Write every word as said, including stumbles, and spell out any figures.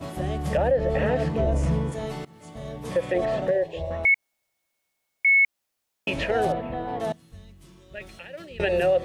God is asking you to think spiritually, eternally. Like, I don't even know if